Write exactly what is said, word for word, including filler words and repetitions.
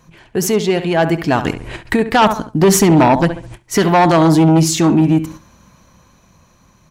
Le C G R I a déclaré que quatre de ses membres servant dans une mission militaire